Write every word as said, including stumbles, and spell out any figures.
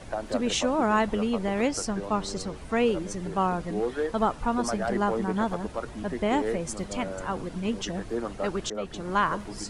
To be sure, I believe there is some farcical phrase in the bargain about promising to love none other, a barefaced attempt to outwit nature, at which nature laughs,